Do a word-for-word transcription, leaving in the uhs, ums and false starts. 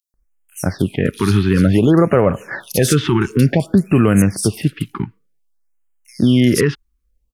Así que por eso se llama así el libro, pero bueno, eso es sobre un capítulo en específico. Y es